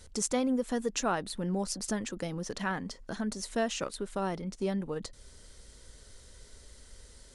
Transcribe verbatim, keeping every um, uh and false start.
Disdaining the feathered tribes when more substantial game was at hand, the hunters' first shots were fired into the underwood.